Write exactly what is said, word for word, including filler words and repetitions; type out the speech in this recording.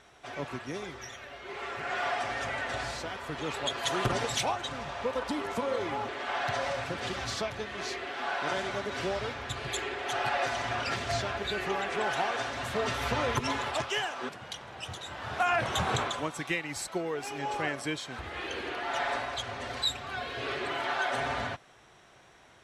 of the game. Sat for just like three minutes. Harden with a deep three. fifteen seconds remaining in the quarter. Second differential. Harden for three again. Once again, he scores in transition.